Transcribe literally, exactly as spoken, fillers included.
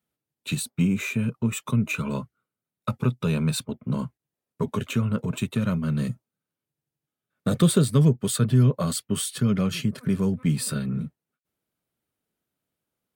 či spíše už skončilo a proto je mi smutno. Pokrčil neurčitě rameny. Na to se znovu posadil a spustil další tklivou píseň.